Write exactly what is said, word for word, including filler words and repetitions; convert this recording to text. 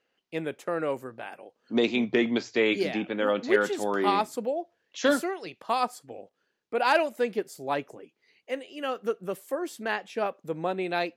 in the turnover battle. Making big mistakes yeah, deep in their own territory. Which is possible. Sure. It's certainly possible. But I don't think it's likely. And, you know, the, the first matchup, the Monday night